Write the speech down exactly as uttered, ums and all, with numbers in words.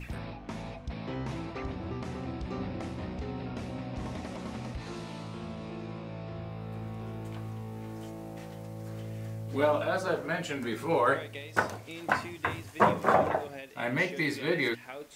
Well, as I've mentioned before, right, guys, in today's video, I'm going to go ahead and I make these videos how